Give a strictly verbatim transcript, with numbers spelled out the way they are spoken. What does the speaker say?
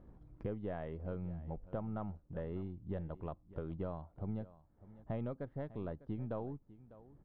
kéo dài hơn một trăm năm để giành độc lập tự do thống nhất. Hay nói cách khác là chiến đấu